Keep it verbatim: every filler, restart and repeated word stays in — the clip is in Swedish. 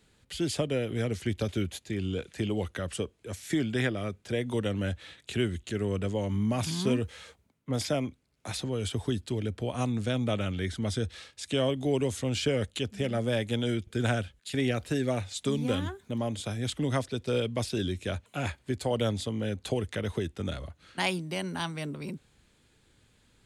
Precis hade vi hade flyttat ut till, till Åkarp, så jag fyllde hela trädgården med krukor och det var massor. Mm. Men sen alltså var jag så skitdålig på att använda den. Liksom. Alltså, ska jag gå då från köket hela vägen ut i den här kreativa stunden? Yeah. När man så här, jag skulle nog haft lite basilika. Äh, vi tar den som är torkade skiten där, va? Nej, den använder vi inte.